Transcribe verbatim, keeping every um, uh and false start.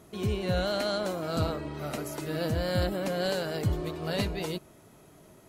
يا حسبك بقلبي